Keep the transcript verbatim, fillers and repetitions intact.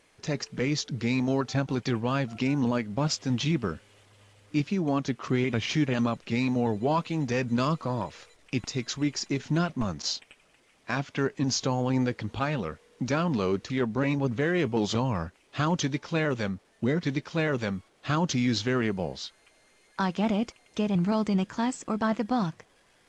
text-based game or template-derived game like Bust and Jeeber. If you want to create a shoot-'em-up game or Walking Dead knockoff, it takes weeks if not months. After installing the compiler, download to your brain what variables are, how to declare them, where to declare them, how to use variables. I get it. Get enrolled in a class or buy the book.